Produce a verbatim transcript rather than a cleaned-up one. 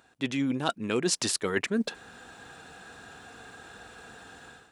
Did you not notice discouragement?